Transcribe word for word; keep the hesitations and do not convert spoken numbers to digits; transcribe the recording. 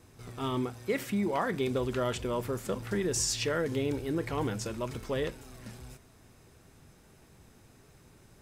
Um, if you are a Game Builder Garage developer, feel free to share a game in the comments. I'd love to play it.